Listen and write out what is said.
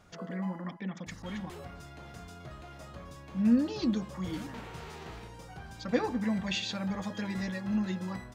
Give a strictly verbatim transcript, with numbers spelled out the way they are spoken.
Scopriremo non appena faccio fuori Swan. Nidoqueen. Sapevo che prima o poi ci sarebbero fatte vedere uno dei due.